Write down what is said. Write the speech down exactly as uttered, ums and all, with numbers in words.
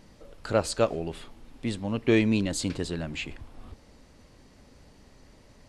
kraska olub. Biz bunu döymə ilə sintez eləmişik.